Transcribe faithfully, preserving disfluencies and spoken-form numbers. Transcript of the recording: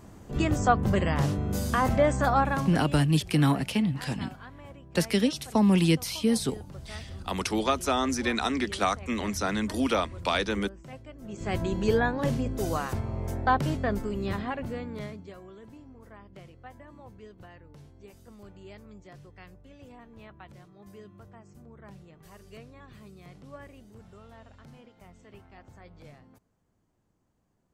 aber nicht genau erkennen können. Das Gericht formuliert hier so: Am Motorrad sahen sie den Angeklagten und seinen Bruder, beide mit. Kemudian menjatuhkan pilihannya pada mobil bekas murah yang harganya hanya dua ribu dolar Amerika Serikat saja.